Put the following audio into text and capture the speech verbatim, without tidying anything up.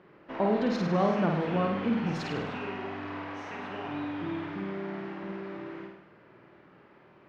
Oldest world number one in history.